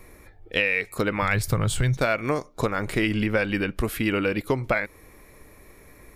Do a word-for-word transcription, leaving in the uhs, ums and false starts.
e con le milestone al suo interno, con anche i livelli del profilo e le ricompense.